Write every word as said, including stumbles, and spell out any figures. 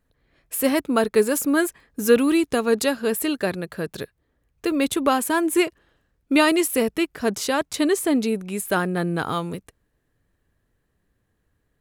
صحت مرکزس منٛز ضروٗری توجہ حٲصل کرنہٕ خٲطرٕ، تہٕ مےٚ چھ باسان ز میٛانہ صحتٕکۍ خدشات چھنہٕ سنجیدگی سان نننہٕ آمٕتۍ۔